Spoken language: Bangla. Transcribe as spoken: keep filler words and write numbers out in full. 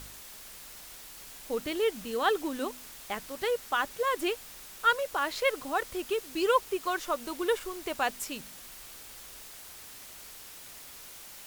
হোটেলের দেওয়ালগুলো এতটাই পাতলা যে আমি পাশের ঘর থেকে বিরক্তিকর শব্দগুলো শুনতে পাচ্ছি।